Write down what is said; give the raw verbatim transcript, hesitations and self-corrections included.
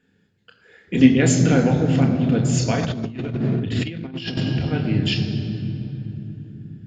In den ersten drei Wochen fanden jeweils zwei Turniere mit vier Mannschaften parallel statt.